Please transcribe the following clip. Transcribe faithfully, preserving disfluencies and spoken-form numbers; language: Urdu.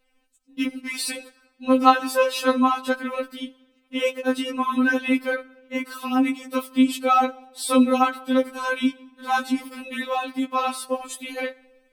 ڈپٹی سنگھ مدارسہ شرما چکرورتی ایک عجیب معاملہ لے کر ایک خانے کی تفتیش کار سمراٹ تلکداری راجیو کھنڈیلوال کے پاس پہنچتی ہے.